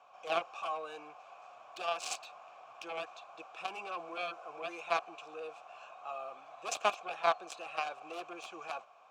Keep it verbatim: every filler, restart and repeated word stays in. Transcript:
air pollen, dust, dirt, depending on where, on where you happen to live. Um, this customer happens to have neighbors who have